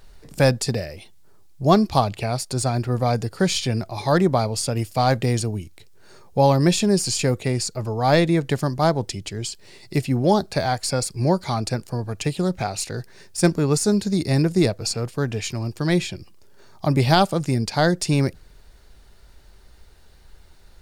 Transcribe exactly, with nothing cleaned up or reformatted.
Fed Today, one podcast designed to provide the Christian a hearty Bible study five days a week. While our mission is to showcase a variety of different Bible teachers, if you want to access more content from a particular pastor, simply listen to the end of the episode for additional information. On behalf of the entire team